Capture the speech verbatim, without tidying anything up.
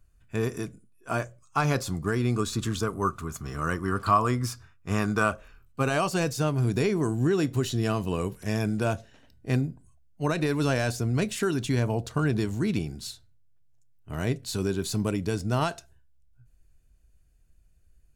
It, it, I I had some great English teachers that worked with me. All right, we were colleagues, and uh, but I also had some who they were really pushing the envelope. And uh, and what I did was I asked them, make sure that you have alternative readings. All right, so that if somebody does not